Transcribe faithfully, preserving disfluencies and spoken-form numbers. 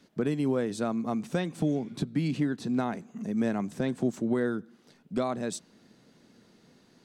But anyways, I'm, I'm thankful to be here tonight. Amen. I'm thankful for where God has